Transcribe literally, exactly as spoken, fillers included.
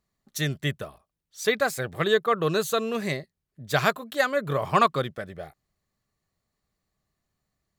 ଚିନ୍ତିତ! ସେଇଟା ସେଭଳି ଏକ ଡୋନେସନ୍ ନୁହେଁ ଯାହାକୁ କି ଆମେ ଗ୍ରହଣ କରିପାରିବା।